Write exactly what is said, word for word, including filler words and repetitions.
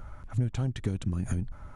I have no time to go to my own